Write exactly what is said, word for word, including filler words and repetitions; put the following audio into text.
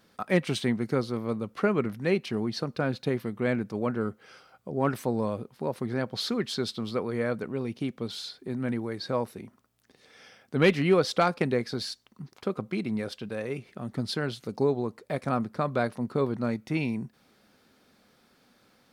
interesting because of uh, the primitive nature. We sometimes take for granted the wonder, wonderful, uh, well, for example, sewage systems that we have that really keep us in many ways healthy. The major U S stock indexes took a beating yesterday on concerns of the global economic comeback from COVID nineteen.